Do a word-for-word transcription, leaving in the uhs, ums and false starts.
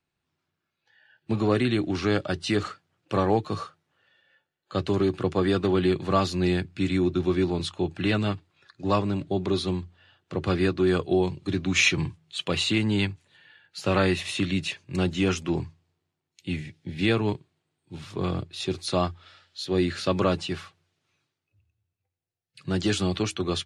Мы говорили уже о тех пророках, которые проповедовали в разные периоды вавилонского плена, главным образом проповедуя о грядущем спасении, стараясь вселить надежду и веру в сердца своих собратьев, надежда на то, что Господь